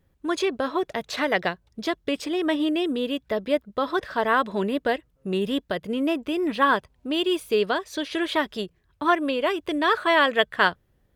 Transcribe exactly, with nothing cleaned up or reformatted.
मुझे बहुत अच्छा लगा जब पिछले महीने मेरी तबीयत बहुत खराब होने पर मेरी पत्नी ने दिन रात मेरी सेवा सुश्रुषा की और मेरा इतना ख्याल रखा।